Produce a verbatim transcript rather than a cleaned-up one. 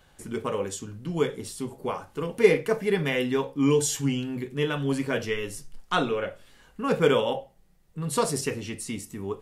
queste due parole sul due e sul quattro per capire meglio lo swing nella musica jazz. Allora, noi però, non so se siete jazzisti voi,